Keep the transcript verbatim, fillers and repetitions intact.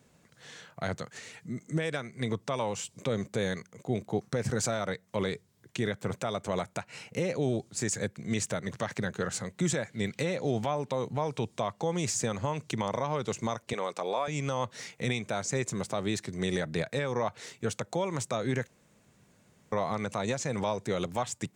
aiheuttanut. Meidän niin kuin taloustoimittajien kunkku Petri Sajari oli kirjoittanut tällä tavalla, että E U, siis että mistä niin pähkinänkuoressa on kyse, niin E U valto, valtuuttaa komission hankkimaan rahoitusmarkkinoilta lainaa enintään seitsemänsataaviisikymmentä miljardia euroa, josta kolmesataayhdeksänkymmentä euroa annetaan jäsenvaltioille vasti,